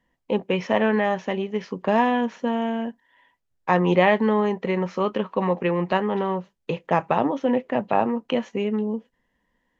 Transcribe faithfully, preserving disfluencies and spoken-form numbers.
Empezaron a salir de su casa, a mirarnos entre nosotros como preguntándonos, ¿escapamos o no escapamos? ¿Qué hacemos?